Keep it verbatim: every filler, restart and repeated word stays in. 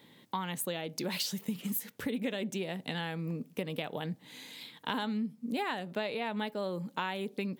honestly, I do actually think it's a pretty good idea, and I'm going to get one. Um, yeah, but yeah, Michael, I think